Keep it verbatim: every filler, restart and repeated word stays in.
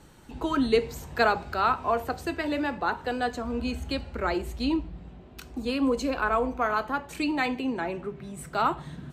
को lip scrub का। और सबसे पहले मैं बात करना चाहूँगी इसके प्राइस की। ये मुझे अराउंड पड़ा था थ्री नाइन्टी नाइन रुपीज़ का।